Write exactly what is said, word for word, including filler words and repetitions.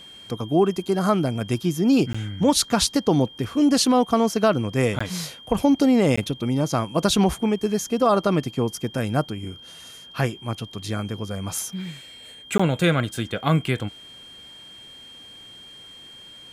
とか合理的な判断ができずに、うん、もしかしてと思って踏んでしまう可能性があるので、はい、これ本当にねちょっと皆さん私も含めてですけど改めて気をつけたいなというはい、まあ、ちょっと事案でございます、うん、今日のテーマについてアンケート